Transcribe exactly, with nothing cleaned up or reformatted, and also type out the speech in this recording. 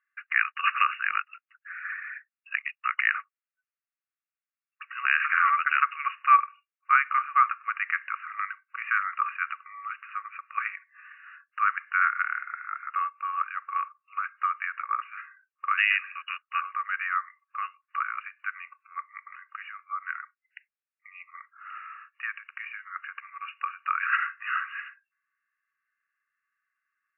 kertoivat asiat. Senkin takia. Se oli ehdottomasta aika hyvältä, kun mä tein käyttää sellainen kysyä asioita, kun mä itse samassa pahin toimittaja, joka laittaa tietävänsä kaikki totta median kautta ja sitten niin kysyn vaan ne niin tietyt kysymykset muodostaa sitä ihan, ihan